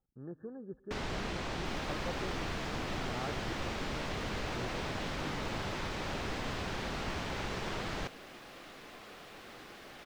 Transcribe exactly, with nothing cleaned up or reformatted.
مےٚ چھُنہٕ یِتھ کٔنۍ